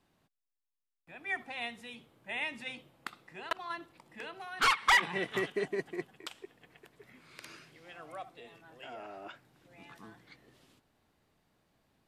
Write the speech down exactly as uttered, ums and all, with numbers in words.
Come here, Pansy. Pansy. Come on. Come on. You interrupted, Leah. Uh. Grandma.